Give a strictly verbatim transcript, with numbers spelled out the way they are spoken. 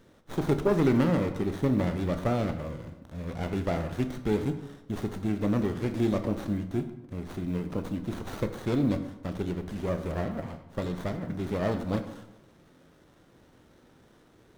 C'est ces trois éléments que le film arrive à faire, euh, arrive à récupérer. Il y a cette idée évidemment de régler la continuité. Euh, c'est une continuité sur sept films dans lesquels il y avait plusieurs erreurs. Il fallait le faire, des erreurs du moins